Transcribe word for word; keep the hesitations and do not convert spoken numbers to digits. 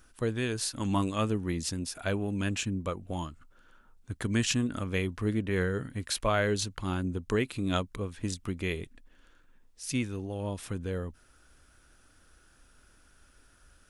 For this, among other reasons, I will mention but one. The commission of a brigadier expires upon the breaking up of his brigade. See the law for their